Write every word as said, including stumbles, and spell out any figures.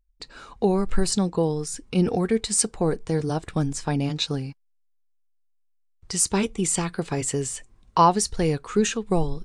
or personal goals in order to support their loved ones financially. Despite these sacrifices, Avs play a crucial role